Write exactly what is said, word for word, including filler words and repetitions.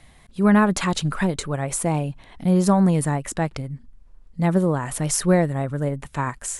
You are not attaching credit to what I say, and it is only as I expected. Nevertheless, I swear that I have related the facts.